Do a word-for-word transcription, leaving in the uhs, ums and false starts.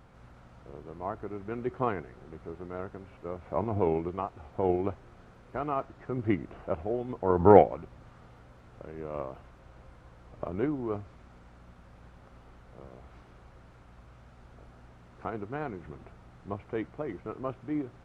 Uh, the market has been declining because American stuff, on the whole, does not hold, cannot compete at home or abroad. A, uh, a new uh, uh, kind of management must take place, and it must be